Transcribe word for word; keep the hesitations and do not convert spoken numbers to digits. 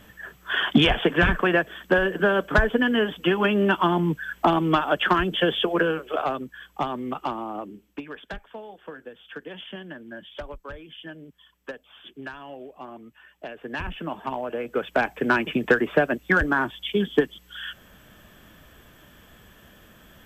Yes, exactly. The the, the president is doing um, um, uh, trying to sort of um, um, uh, be respectful for this tradition and this celebration that's now, um, as a national holiday, goes back to nineteen thirty-seven here in Massachusetts.